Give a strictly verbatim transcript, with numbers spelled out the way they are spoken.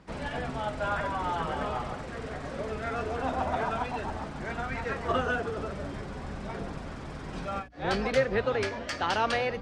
মন্দিরের ভেতরে তারা মায়ের